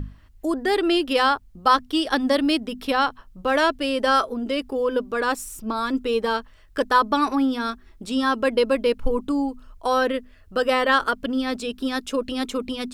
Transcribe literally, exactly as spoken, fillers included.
उद्धर में गेआ बाकी अंदर में दिक्खेआ बड़ा पेदा उं'दे कोल बड़ा समान पेदा कताबां होइयां जि'यां बड्डे बड्डे फोटू और बगैरा अपनियां जेह्कियां छोटियां छोटियां